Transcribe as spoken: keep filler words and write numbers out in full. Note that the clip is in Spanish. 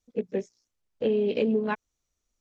que pues eh, el lugar